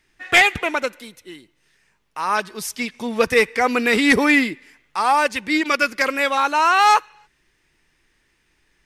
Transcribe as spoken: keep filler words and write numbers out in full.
पेट में मदद की थी, आज उसकी कुव्वतें कम नहीं हुई, आज भी मदद करने वाला